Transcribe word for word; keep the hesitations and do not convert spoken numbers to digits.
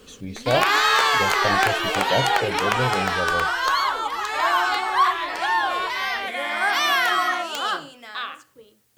Suïssa ja estan classificats per vot d'organitzadors.